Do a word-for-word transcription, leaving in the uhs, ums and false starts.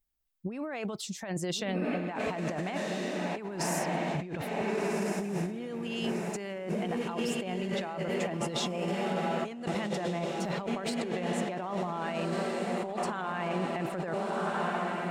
We were able to transition in that pandemic. It was beautiful. We really did an outstanding job of transitioning in the pandemic to help our students get online full time and for their